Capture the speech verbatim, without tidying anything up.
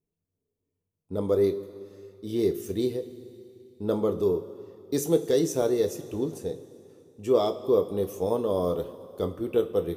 Number ایک، یہ free ہے۔ نمبر دو، اس میں کئی سارے ایسے ٹولز ہیں جو آپ کو اپنے فون اور کمپیوٹر پر